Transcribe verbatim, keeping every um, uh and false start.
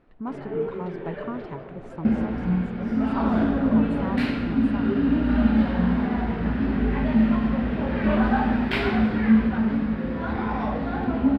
must have been caused by contact with some substance, something called salvage in the sun.